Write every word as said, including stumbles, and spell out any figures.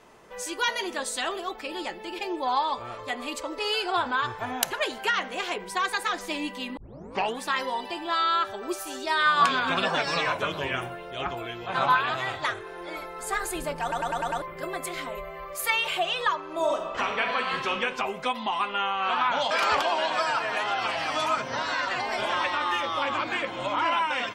事關咧，你就想你屋企咧人丁興旺，人氣重啲咁係嘛？咁你而家人哋一係唔生生生四件，冇晒旺丁啦，好事啊！講得好，講得好，有道理，有道理喎。係嘛？嗱，生四隻狗，咁咪即係四喜臨門。擇日不如撞日，就今晚啦！好，好，好。